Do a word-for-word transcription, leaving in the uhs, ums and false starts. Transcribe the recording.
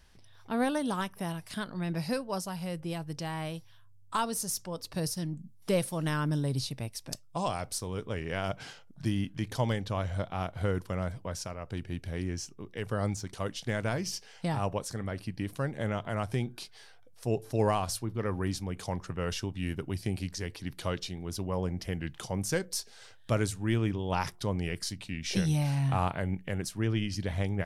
I really like that. I can't remember who it was I heard the other day. I was a sports person, therefore now I'm a leadership expert. Oh, absolutely. Uh, the the comment I he- uh, heard when I, I started up E P P is everyone's a coach nowadays. Yeah. Uh, what's going to make you different? And uh, and I think for for us, we've got a reasonably controversial view that we think executive coaching was a well-intended concept, but has really lacked on the execution. Yeah. Uh, and, and it's really easy to hang that